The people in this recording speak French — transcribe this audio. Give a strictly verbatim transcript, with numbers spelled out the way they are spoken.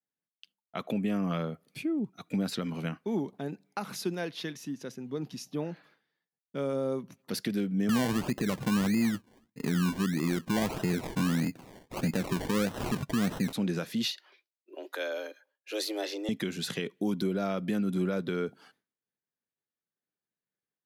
À combien, euh, à combien cela me revient? Oh, un Arsenal-Chelsea, ça c'est une bonne question. Euh... Parce que de mémoire, je sais que la première ligue, et au niveau des places, c'est assez fort, surtout en fonction des affiches. Donc, euh, j'ose imaginer que je serais au-delà, bien au-delà de